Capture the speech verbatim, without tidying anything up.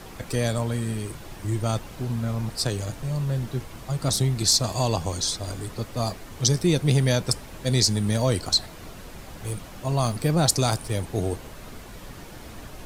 Jälkeen oli hyvät tunnelmat, sen jälkeen on menty aika synkissä alhoissa. Eli tota, jos et tiedät mihin minä tästä menisin, niin minä oikaisen. Niin ollaan keväästä lähtien puhuttu.